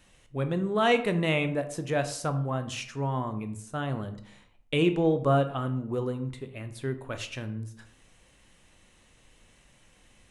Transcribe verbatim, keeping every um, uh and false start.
Women like a name that suggests someone strong and silent, able but unwilling to answer questions.